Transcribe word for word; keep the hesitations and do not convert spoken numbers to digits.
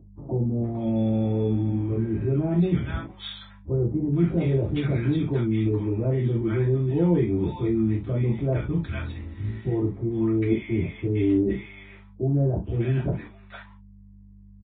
como lo mencionamos, bueno, tiene mucha relación también con el lugar en donde yo vengo y estoy dando clase, porque este, una de las preguntas